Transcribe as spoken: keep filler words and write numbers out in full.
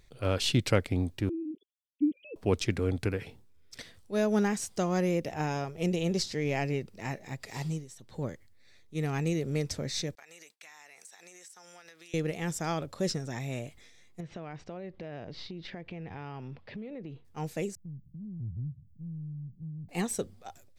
uh, sheet trucking to what you're doing today? Well, when I started um, in the industry, I did. I, I, I needed support. You know, I needed mentorship. I needed guidance. I needed someone to be able to answer all the questions I had. And so I started the sheet trucking um, community on Facebook. Answer,